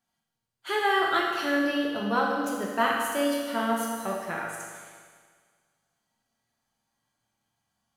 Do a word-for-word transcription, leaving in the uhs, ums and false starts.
Hello, I'm Candy, and welcome to the Backstage Pass podcast.